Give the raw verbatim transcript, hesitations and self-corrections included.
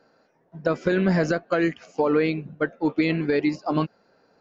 The film has a cult following, but opinion varies among critics.